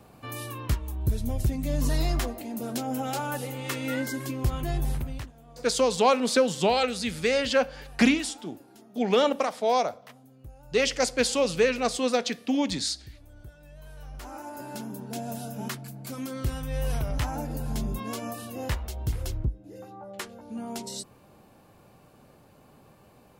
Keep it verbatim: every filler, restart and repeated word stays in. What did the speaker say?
As pessoas olham nos seus olhos e vejam Cristo pulando para fora. Deixe que as pessoas vejam nas suas atitudes.